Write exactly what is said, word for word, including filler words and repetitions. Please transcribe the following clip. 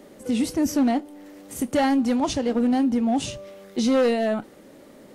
C'était juste une semaine. C'était un dimanche, elle est revenue un dimanche. J'ai... Euh,